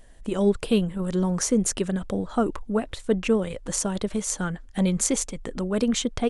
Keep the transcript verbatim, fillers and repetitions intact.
The old king, who had long since given up all hope, wept for joy at the sight of his son, and insisted that the wedding should take